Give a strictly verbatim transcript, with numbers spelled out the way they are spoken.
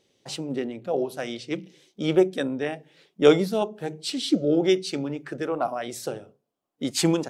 사십 문제니까 오, 사, 이십, 이백 개인데 여기서 백칠십오 개 지문이 그대로 나와 있어요. 이 지문 자체.